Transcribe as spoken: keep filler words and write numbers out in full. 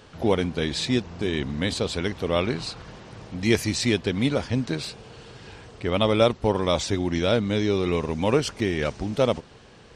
cuarenta y siete mesas electorales, diecisiete mil agentes que van a velar por la seguridad en medio de los rumores que apuntan a